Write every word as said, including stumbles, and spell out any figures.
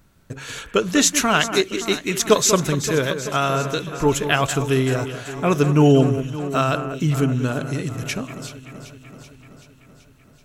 But this track, it, it, it's got something to it uh, that brought it out of the uh, out of the norm, uh, even uh, in the charts.